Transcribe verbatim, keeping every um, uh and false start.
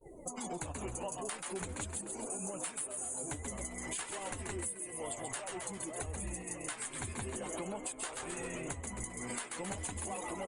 On tape le drapeau comme au moins dix. Je suis pas intéressé, moi je m'en bats les couilles de ta vie. Comment tu t'habilles, comment tu parles, comment